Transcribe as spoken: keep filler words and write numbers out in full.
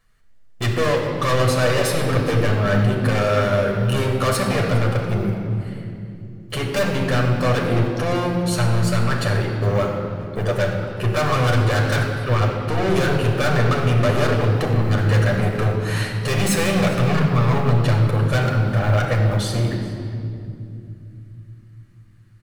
Itu kalau saya sih berpegang lagi ke gini, kalau saya punya pendapat ini, kita di kantor itu sama-sama cari uang, gitu kan. Kita mengerjakan sesuatu yang kita memang dibayar untuk mengerjakan itu. Jadi saya nggak pernah mau mencampurkan antara emosi